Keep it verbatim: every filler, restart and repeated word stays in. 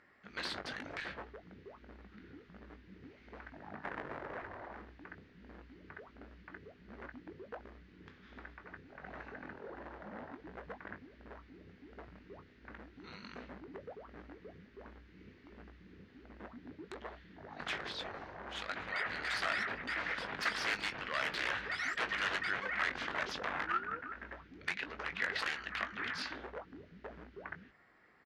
A missile tank.